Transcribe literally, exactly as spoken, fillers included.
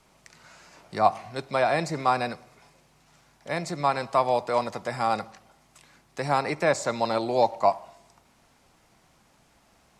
Ja nyt meidän ensimmäinen, ensimmäinen tavoite on, että tehdään, tehdään itse semmoinen luokka,